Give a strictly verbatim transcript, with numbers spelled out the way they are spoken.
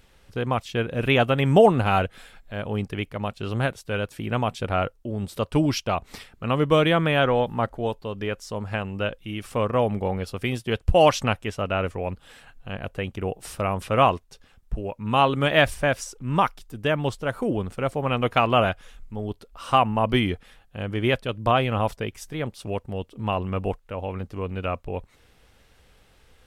Det är matcher redan imorgon här och inte vilka matcher som helst. Det är rätt fina matcher här onsdag, torsdag. Men om vi börjar med då Makoto och det som hände i förra omgången, så finns det ju ett par snackisar därifrån. Jag tänker då framförallt på Malmö F F:s maktdemonstration, för det får man ändå kalla det, mot Hammarby. Vi vet ju att Bayern har haft det extremt svårt mot Malmö borta och har väl inte vunnit där på